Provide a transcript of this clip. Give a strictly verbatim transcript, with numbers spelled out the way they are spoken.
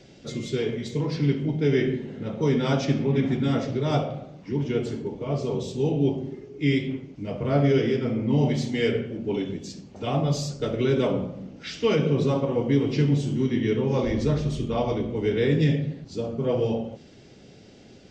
Su se istrošili putevi na koji način voditi naš grad, Đurđevac je pokazao slogu i napravio je jedan novi smjer u politici. Danas, kad gledamo što je to zapravo bilo, čemu su ljudi vjerovali i zašto su davali povjerenje, zapravo